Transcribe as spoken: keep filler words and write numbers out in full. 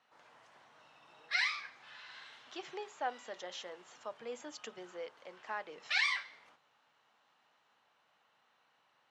Give me some suggestions for places to visit in Cardiff.